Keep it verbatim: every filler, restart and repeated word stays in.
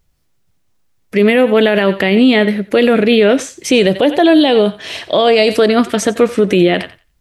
Primero por la Araucanía, después los ríos. Sí, después están los lagos. Hoy ahí podríamos pasar por Frutillar.